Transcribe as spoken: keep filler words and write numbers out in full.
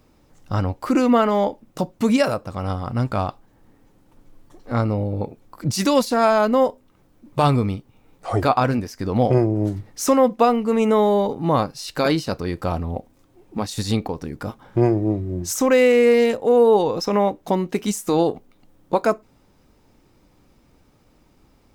あの車のトップギアだったかな、なんかあの自動車の番組があるんですけども、はいうんうん、その番組の、まあ、司会者というかあの、まあ、主人公というか、うんうんうん、それをそのコンテキストを分かっ